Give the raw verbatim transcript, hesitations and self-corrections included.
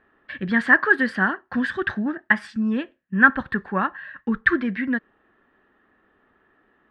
Eh bien, c'est à cause de ça qu'on se retrouve à signer n'importe quoi au tout début de notre